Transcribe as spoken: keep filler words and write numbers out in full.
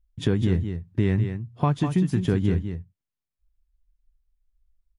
者也，莲花之君子者也。